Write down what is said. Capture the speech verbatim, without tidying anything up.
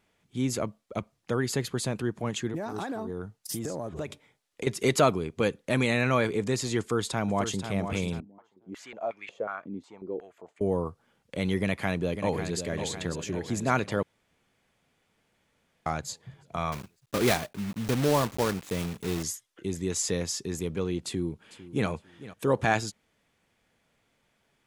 He's a, a thirty-six percent three-point shooter yeah, for his I know. career. He's Still ugly. Like, it's it's ugly, but I mean, I know if, if this is your first time watching first time campaign, watching, you see an ugly shot and you see him go zero for four, and you're gonna kind of be like, oh, is this guy like, just oh, a terrible shooter? He's not a terrible shots. Um, but yeah, the more important thing is is the assists, is the ability to, you know, throw passes.